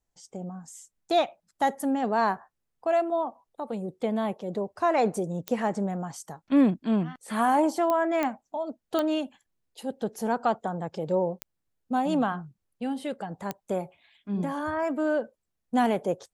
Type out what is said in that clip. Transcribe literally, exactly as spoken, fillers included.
してます。で、二つ目は、これも多分言ってないけど、カレッジに行き始めました。うんうん。最初はね、本当にちょっと辛かったんだけど、まあ今、よんしゅうかん経って、うん、だいぶ慣れてき